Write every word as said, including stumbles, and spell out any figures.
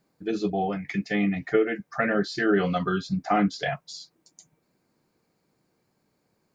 visible and contain encoded printer serial numbers and timestamps.